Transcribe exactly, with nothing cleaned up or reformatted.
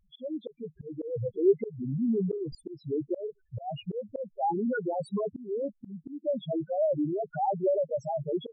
કે થઈ ગયો હતો કે દિલ્હીની અંદર એક્સપ્રેસ વે પર ડેશબોર્ડ પર પાણીના ગ્લાસમાંથી એક ટીપી પણ છલકાયા વિના કાર દ્વારા પસાર થઈ શકે